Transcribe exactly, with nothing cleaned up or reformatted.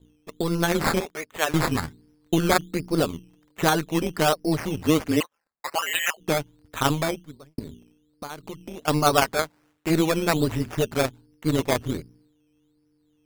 उन्नाइस सौ इकतालीस में उल्लापिकुलम चालकुड़ी का ओसी जोसले थाम्बाई की बहन पार्कुट्टी अम्माबाट तिरुवन्नामुझी क्षेत्र किनेका थिए।